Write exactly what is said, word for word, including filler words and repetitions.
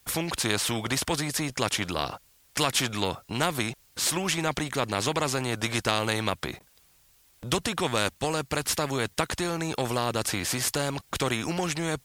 Funkcie sú k dispozícii tlačidlá. Tlačidlo Navi slúži napríklad na zobrazenie digitálnej mapy. Dotykové pole predstavuje taktilný ovládací systém, ktorý umožňuje